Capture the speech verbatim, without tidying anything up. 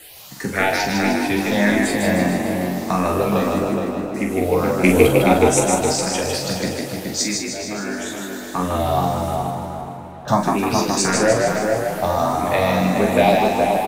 capacity to dance and uh, people were able to do such as you can see these members uh, companies, et cetera. Um, and with that, with that.